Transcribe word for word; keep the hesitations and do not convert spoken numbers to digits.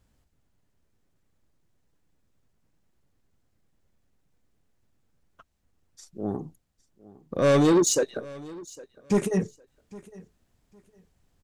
Ah, mi gustaría. ¿Qué qué?